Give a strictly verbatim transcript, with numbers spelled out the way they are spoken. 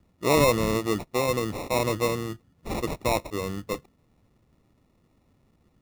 Yovanov was born in Hanavan, Saskatchewan, but